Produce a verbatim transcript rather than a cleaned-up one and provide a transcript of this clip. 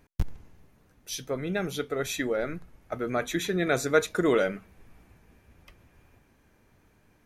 "Przypominam, że prosiłem, aby Maciusia nie nazywać królem."